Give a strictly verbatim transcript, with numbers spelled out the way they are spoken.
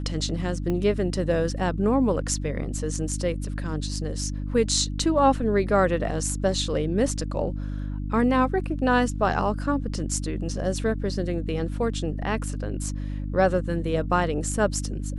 attention has been given to those abnormal experiences and states of consciousness, which, too often regarded as specially mystical, are now recognized by all competent students as representing the unfortunate accidents rather than the abiding substance